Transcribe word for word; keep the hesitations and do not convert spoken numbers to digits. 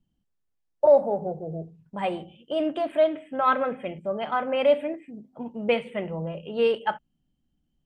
ओ हो हो हो हो भाई, इनके फ्रेंड्स नॉर्मल फ्रेंड्स हो गए और मेरे फ्रेंड्स बेस्ट फ्रेंड हो गए ये अब।